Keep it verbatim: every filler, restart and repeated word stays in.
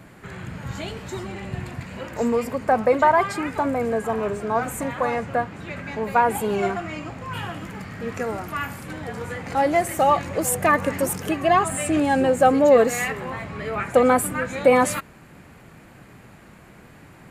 O musgo tá bem baratinho também, meus amores. nove reais e cinquenta centavos o vasinho. E aquilo lá. Olha só os cactos, que gracinha, meus amores. Então, nas, tem as